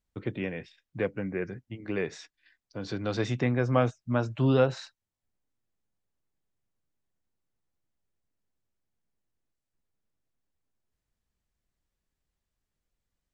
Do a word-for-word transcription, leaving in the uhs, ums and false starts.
lo que tienes de aprender inglés. Entonces, no sé si tengas más, más dudas.